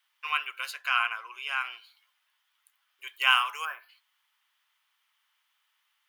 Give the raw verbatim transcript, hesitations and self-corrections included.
วันหยุดราชการอ่ะรู้หรือยังหยุดยาวด้วย